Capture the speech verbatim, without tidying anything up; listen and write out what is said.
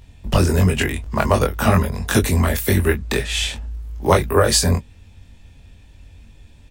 Pleasant imagery, my mother, Carmen, cooking my favorite dish, white rice and